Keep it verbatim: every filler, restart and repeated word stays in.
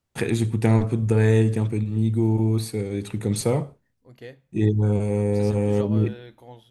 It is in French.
Après, j'écoutais un peu de Drake, un peu de Migos, euh, des trucs comme ça. Ok. Et Ça, c'est plus euh, genre mais euh, quand